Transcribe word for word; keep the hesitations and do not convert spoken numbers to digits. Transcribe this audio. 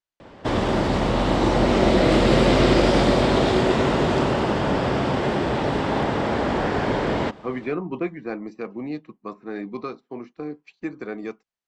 Tabii canım, bu da güzel mesela, bu niye tutmasın, hani bu da sonuçta fikirdir hani, yat